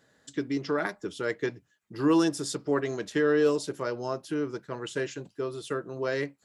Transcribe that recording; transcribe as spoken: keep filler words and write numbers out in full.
could be interactive. So I could drill into supporting materials if I want to, if the conversation goes a certain way.